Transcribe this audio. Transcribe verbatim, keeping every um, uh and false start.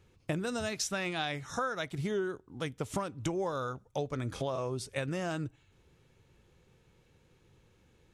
And then the next thing I heard, I could hear like the front door open and close. And then